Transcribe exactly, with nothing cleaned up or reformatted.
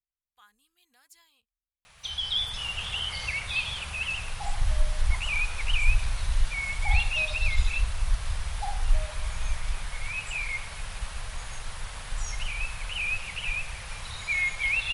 پانی میں نہ جائیں۔